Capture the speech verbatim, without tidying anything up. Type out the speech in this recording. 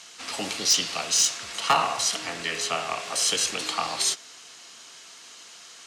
competency-based tasks and there's uh, assessment tasks.